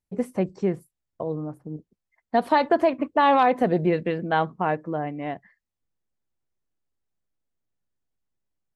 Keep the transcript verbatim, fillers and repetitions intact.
sekiz olması. Ya farklı teknikler var tabii birbirinden farklı hani.